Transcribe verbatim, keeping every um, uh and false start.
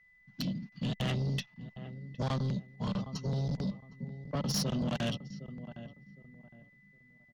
and one or two person were